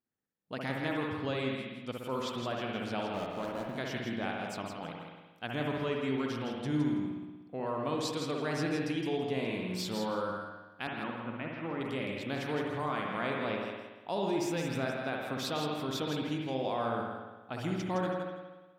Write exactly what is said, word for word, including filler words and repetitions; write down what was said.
Like, I've never played the first Legend of Zelda, but I think I should do that at some point. I've never played the original Doom, or most of the Resident Evil games, or, I don't know, the Metroid games, Metroid Prime, right? Like, all of these things that, that for some, for so many people are a huge part of